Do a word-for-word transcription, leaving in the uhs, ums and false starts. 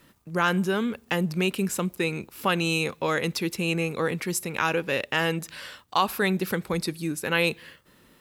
random and making something funny or entertaining or interesting out of it and offering different points of views. And I